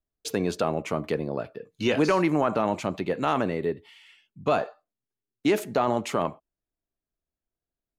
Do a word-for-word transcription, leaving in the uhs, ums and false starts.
thing is Donald Trump getting elected. Yes. We don't even want Donald Trump to get nominated. But if Donald Trump